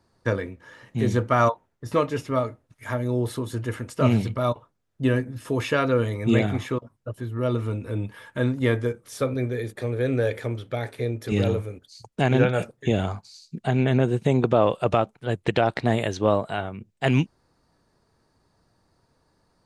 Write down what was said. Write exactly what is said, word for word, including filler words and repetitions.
telling is Mm. about, it's not just about having all sorts of different stuff. It's Mm. about, you know, foreshadowing and making Yeah. sure that stuff is relevant and and yeah, that something that is kind of in there comes back into Yeah. relevance. And You then don't have to, yeah. And another thing about about like The Dark Knight as well. Um and